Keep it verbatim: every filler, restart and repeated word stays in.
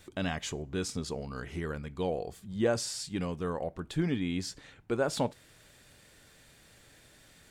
an actual business owner here in the Gulf. Yes, you know, there are opportunities, but that's not